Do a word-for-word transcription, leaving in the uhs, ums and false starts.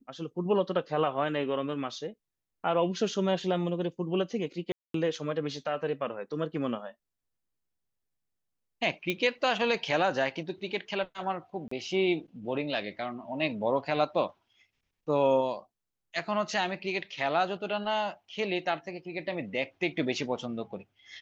আসলে ফুটবল অতটা খেলা হয় না এই গরমের মাসে। আর অবসর সময় আসলে আমি মনে করি ফুটবলের থেকে ক্রিকেট খেললে সময়টা বেশি তাড়াতাড়ি পার হয়। তোমার কি মনে হয়? হ্যাঁ, ক্রিকেট তো আসলে খেলা যায়, কিন্তু ক্রিকেট খেলাটা আমার খুব বেশি বোরিং লাগে, কারণ অনেক বড় খেলা তো। তো এখন হচ্ছে আমি ক্রিকেট খেলা যতটা না খেলি, তার থেকে ক্রিকেটটা আমি দেখতে একটু বেশি পছন্দ করি।